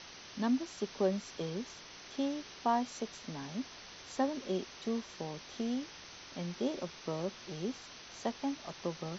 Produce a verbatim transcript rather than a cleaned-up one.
Number Sequence is T five six nine seven eight two four T and date of birth is second October